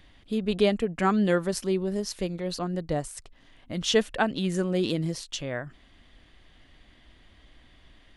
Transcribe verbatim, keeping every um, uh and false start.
He began to drum nervously with his fingers on the desk and shift uneasily in his chair.